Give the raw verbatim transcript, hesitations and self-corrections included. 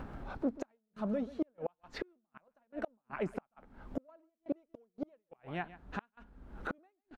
ใจทำด้วยเหี้ยเลยวะชื่อหมาแล้วใจมันก็หมาไอ้สัตว์กูว่าเรียกเรียกตัวเหี้ยดีกว่าอย่างเงี้ยฮะคือแม่ง